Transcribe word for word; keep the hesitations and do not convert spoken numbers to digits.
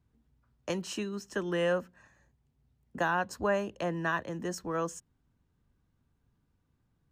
and choose to live God's way and not in this world.